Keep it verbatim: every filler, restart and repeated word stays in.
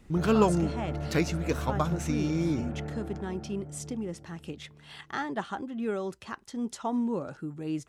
มึงก็ลงใช้ชีวิตกับเขาบ้างสิ COVID nineteen stimulus package and a hundred-year-old Captain Tom Moore who raised